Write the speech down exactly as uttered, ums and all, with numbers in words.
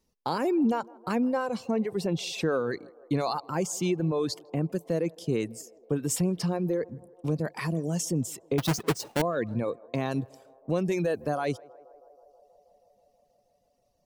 I'm not, I'm not one hundred percent sure. You know, I, I see the most empathetic kids, but at the same time, they're when they're adolescents, it's just, it's hard, you know. And one thing that, that I